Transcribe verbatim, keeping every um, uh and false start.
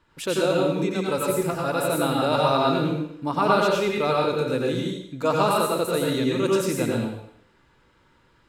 ವಂಶದ ಮುಂದಿನ ಪ್ರಸಿದ್ಧ ಅರಸನಾದ ಹಾಲನು ಮಹಾರಾಷ್ಟ್ರೀ ಪ್ರಾಕೃತದಲ್ಲಿ ಗಹಾಸತ್ತಸೈಯನ್ನು ರಚಿಸಿದನು.